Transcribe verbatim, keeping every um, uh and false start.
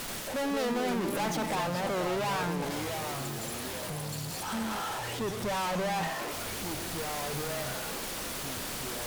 พรุ่งนี้เนี่ยหยุดราชการนะรู้หรือยังหยุดยาวด้วยหยุดยาวด้วย